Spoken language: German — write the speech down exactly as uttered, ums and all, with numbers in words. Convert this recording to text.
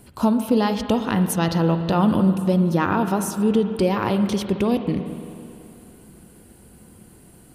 Kommt vielleicht doch ein zweiter Lockdown und wenn ja, was würde der eigentlich bedeuten?